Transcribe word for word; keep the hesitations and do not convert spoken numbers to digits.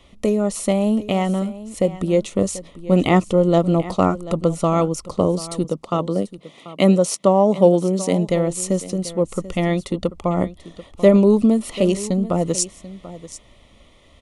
"They are saying, Anna," said Beatrice, when after eleven o'clock the bazaar was closed to the public, and the stall holders and their assistants were preparing to depart, their movements hastened by the